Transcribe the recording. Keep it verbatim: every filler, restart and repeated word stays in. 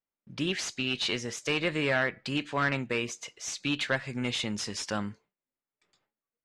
DeepSpeech is a state-of-the-art deep learning-based speech recognition system.